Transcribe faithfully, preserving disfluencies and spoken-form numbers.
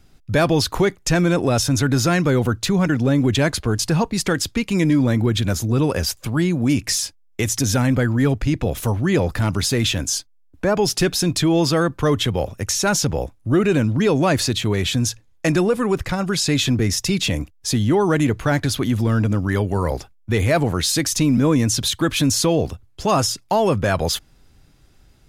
Babbel's quick ten-minute lessons are designed by over two hundred language experts to help you start speaking a new language in as little as three weeks. It's designed by real people for real conversations. Babbel's tips and tools are approachable, accessible, rooted in real-life situations, and delivered with conversation-based teaching, so you're ready to practice what you've learned in the real world. They have over sixteen million subscriptions sold. Plus, all of Babbel's